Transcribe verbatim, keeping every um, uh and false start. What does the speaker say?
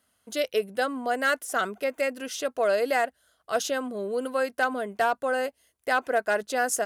जें एकदम मनांत सामकें तें दृश्य पळयल्यार अशें म्होंवून वयता म्हणटा पळय त्या प्रकारचें आसा.